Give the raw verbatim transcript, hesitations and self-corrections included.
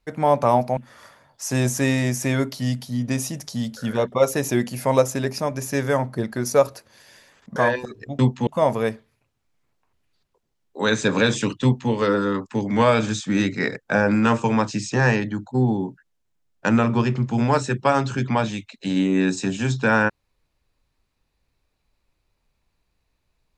Complètement, t'as entendu. C'est c'est- c'est eux qui, qui décident qui, qui va passer, c'est eux qui font la sélection des C V en quelque sorte. Ben, Ben, beaucoup, surtout pour, beaucoup en vrai. ouais, c'est vrai, surtout pour, euh, pour moi, je suis un informaticien et du coup, un algorithme pour moi, c'est pas un truc magique et c'est juste un